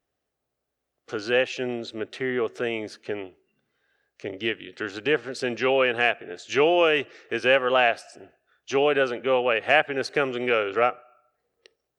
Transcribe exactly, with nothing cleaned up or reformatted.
possessions, material things can, can give you. There's a difference in joy and happiness. Joy is everlasting. Joy doesn't go away. Happiness comes and goes, right?